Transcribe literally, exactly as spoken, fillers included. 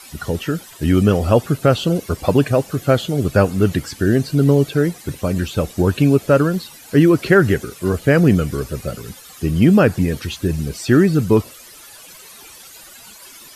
and culture? Are you a mental health professional or public health professional without lived experience in the military but find yourself working with veterans? Are you a caregiver or a family member of a veteran? Then you might be interested in a series of books